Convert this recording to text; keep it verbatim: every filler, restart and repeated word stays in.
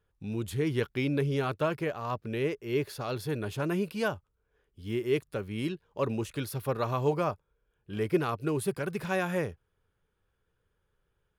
مجھے یقین نہیں آتا کہ آپ نے ایک سال سے نشہ نہیں کیا۔ یہ ایک طویل اور مشکل سفر رہا ہوگا، لیکن آپ نے اسے کر دکھایا ہے!